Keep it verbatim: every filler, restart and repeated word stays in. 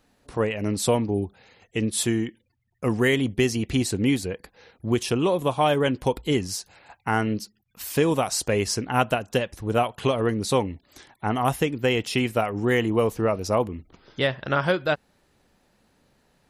incorporate an ensemble into a really busy piece of music, which a lot of the higher end pop is, and fill that space and add that depth without cluttering the song. And I think they achieved that really well throughout this album. Yeah, and I hope that